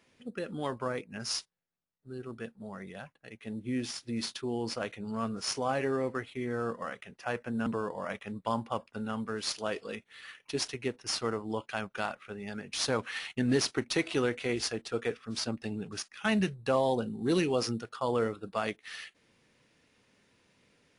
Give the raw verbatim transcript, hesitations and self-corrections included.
little bit more brightness, a little bit more yet. I can use these tools. I can run the slider over here, or I can type a number, or I can bump up the numbers slightly just to get the sort of look I've got for the image. So in this particular case, I took it from something that was kind of dull and really wasn't the color of the bike